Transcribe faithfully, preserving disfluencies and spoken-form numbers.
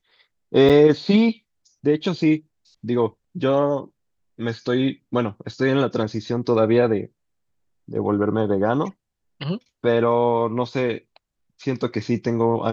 Eh, sí, de hecho sí. Digo, yo me estoy, bueno, estoy en la transición todavía de, de volverme vegano, Ujú. pero no sé, siento que sí tengo